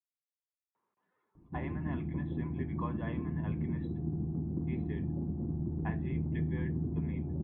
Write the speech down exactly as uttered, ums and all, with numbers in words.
I am an alchemist simply because I am an alchemist, he said, as he prepared the meal.